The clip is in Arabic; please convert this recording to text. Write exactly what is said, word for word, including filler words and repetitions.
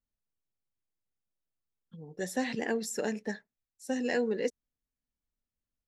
ده سهل قوي السؤال ده. سهل قوي.